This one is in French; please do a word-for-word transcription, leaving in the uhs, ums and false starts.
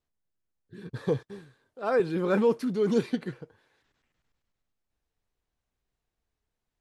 Ah ouais, j'ai vraiment tout donné, quoi.